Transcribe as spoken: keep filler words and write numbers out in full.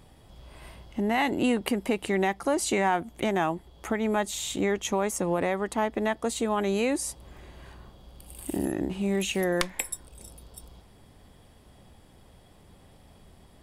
And then you can pick your necklace. You have, you know, pretty much your choice of whatever type of necklace you want to use. And here's your